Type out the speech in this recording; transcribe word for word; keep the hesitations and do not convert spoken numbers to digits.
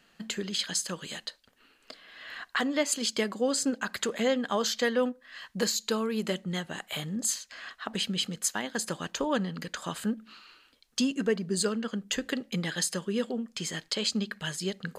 natürlich restauriert. Anlässlich der großen aktuellen Ausstellung The Story That Never Ends habe ich mich mit zwei Restauratorinnen getroffen, die über die besonderen Tücken in der Restaurierung dieser technikbasierten